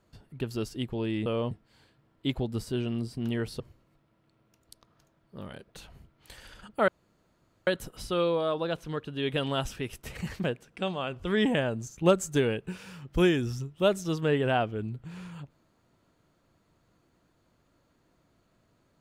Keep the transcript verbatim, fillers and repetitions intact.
It gives us equally so equal decisions near. So. All right. All right. All right. So uh, well, I got some work to do again last week. Damn it! Come on, three hands. Let's do it, please. Let's just make it happen.